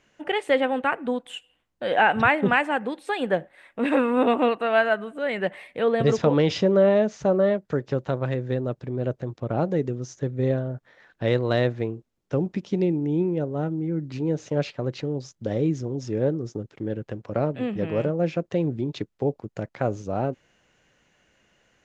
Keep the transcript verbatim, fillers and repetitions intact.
crescer, já vão estar adultos. Ah, Mais, mais adultos ainda. Vão estar mais adultos ainda. Eu lembro. co- Principalmente nessa, né? Porque eu tava revendo a primeira temporada e daí você vê a, a Eleven tão pequenininha lá, miudinha assim, acho que ela tinha uns dez onze anos na primeira temporada e agora Uhum. ela já tem vinte e pouco, tá casada.